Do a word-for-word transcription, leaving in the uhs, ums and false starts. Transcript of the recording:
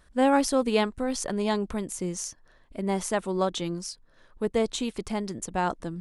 There I saw the Empress and the young princes, in their several lodgings, with their chief attendants about them.